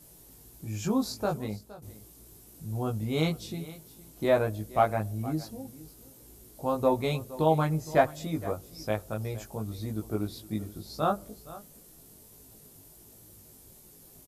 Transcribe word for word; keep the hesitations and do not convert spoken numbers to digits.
justamente no ambiente que era de paganismo, quando alguém toma a iniciativa, certamente conduzido pelo Espírito Santo,